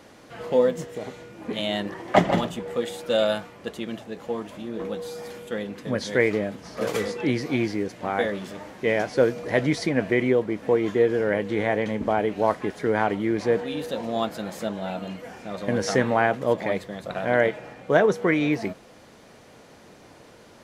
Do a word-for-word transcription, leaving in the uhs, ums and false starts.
cords, and once you push the the tube into the cords view, it went straight into. Went straight in. So it was easy, easy as pie. Very easy. Yeah. So had you seen a video before you did it, or had you had anybody walk you through how to use it? We used it once in the sim lab, and that was the only in the sim lab. Okay. Experience I had. All right. Well, that was pretty easy.